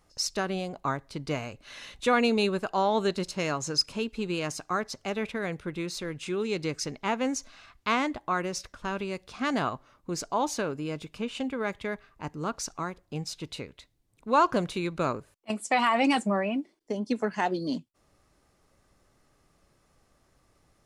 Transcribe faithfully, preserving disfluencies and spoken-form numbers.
studying art today. Joining me with all the details is K P B S arts editor and producer Julia Dixon Evans and artist Claudia Cano, who's also the education director at Lux Art Institute. Welcome to you both. Thanks for having us, Maureen. Thank you for having me.